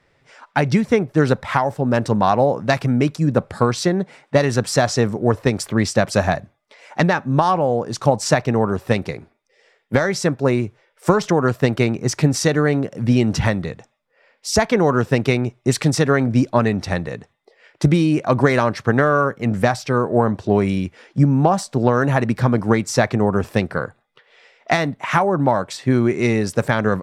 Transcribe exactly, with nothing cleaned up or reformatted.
I do think there's a powerful mental model that can make you the person that is obsessive or thinks three steps ahead. And that model is called second order thinking. Very simply, first order thinking is considering the intended. Second order thinking is considering the unintended. To be a great entrepreneur, investor, or employee, you must learn how to become a great second order thinker. And Howard Marks, who is the founder of